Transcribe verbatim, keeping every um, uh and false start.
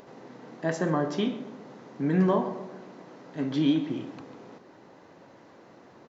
S M R T, MnLaw, and G E P.